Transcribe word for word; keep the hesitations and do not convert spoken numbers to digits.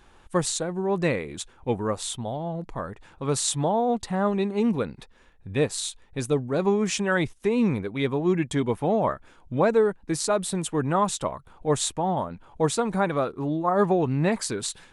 for several days over a small part of a small town in England. This is the revolutionary thing that we have alluded to before. Whether the substance were nostoc or spawn or some kind of a larval nexus,